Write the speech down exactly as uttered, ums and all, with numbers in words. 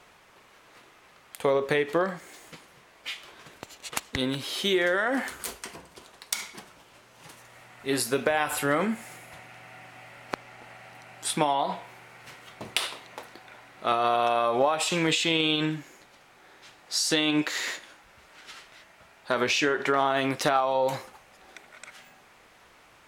toilet paper. In here is the bathroom. Small. Uh, washing machine, sink, have a shirt drying towel,